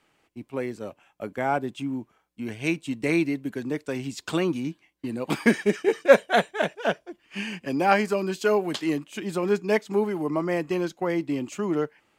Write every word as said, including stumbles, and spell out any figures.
He plays a, a guy that you you hate you dated because next day he's clingy, you know. And now he's on the show with the he's on this next movie with my man Dennis Quaid, The Intruder.